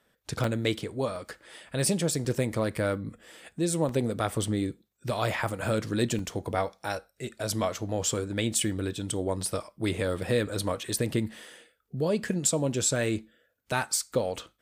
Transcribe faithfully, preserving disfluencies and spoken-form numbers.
to kind of make it work. And it's interesting to think like, um, this is one thing that baffles me, that I haven't heard religion talk about at, as much, or more so the mainstream religions or ones that we hear over here as much, is thinking, why couldn't someone just say, that's God?